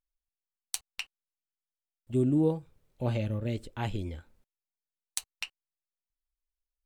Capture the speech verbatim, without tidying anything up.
Jo luo ohero rech ahinya